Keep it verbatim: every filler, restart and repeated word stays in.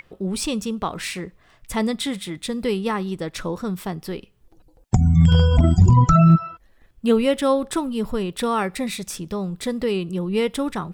无现金保释，才能制止针对亚裔的仇恨犯罪。纽约州众议会周二正式启动针对纽约州长